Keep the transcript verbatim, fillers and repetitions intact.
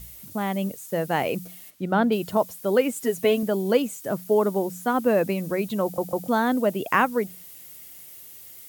Planning Survey. Eumundi tops the list as being the least affordable suburb in regional plan, where the average